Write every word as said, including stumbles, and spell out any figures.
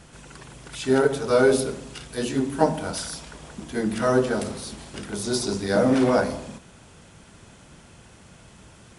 Share it to those that, as you prompt us to encourage others, because this is the only way